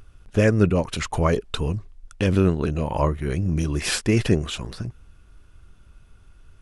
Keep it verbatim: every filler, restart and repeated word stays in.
Then the doctor's quiet tone, evidently not arguing, merely stating something.